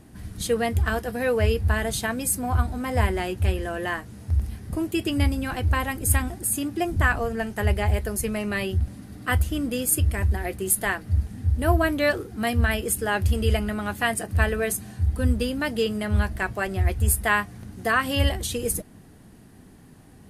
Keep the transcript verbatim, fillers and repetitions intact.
She went out of her way para siya mismo ang umalalay kay Lola. Kung titingnan ninyo ay parang isang simpleng tao lang talaga etong si Maymay at hindi sikat na artista. No wonder Maymay is loved hindi lang ng mga fans at followers kundi maging ng mga kapwa niya artista dahil she is